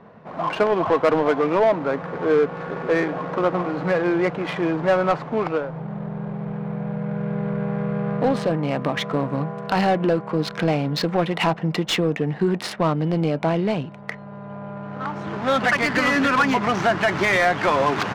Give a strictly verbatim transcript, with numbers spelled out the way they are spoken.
przewodu pokarmowego, żołądek, poza tym jakieś zmiany na skórze. Also near Boszkowo, I heard locals' claims of what had happened to children who had swum in the nearby lake. No takie normalnie po prostu takie jako